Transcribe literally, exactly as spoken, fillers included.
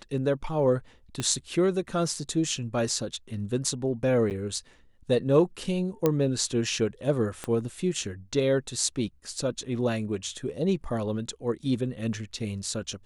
in their power to secure the Constitution by such invincible barriers that no king or minister should ever for the future dare to speak such a language to any parliament or even entertain such a